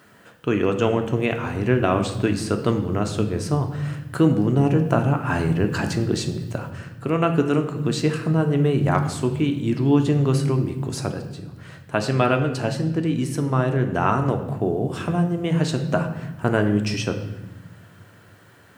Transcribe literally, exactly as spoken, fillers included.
또 여종을 통해 아이를 낳을 수도 있었던 문화 속에서 그 문화를 따라 아이를 가진 것입니다. 그러나 그들은 그것이 하나님의 약속이 이루어진 것으로 믿고 살았지요. 다시 말하면 자신들이 이스마엘을 낳아놓고 하나님이 하셨다, 하나님이 주셨다,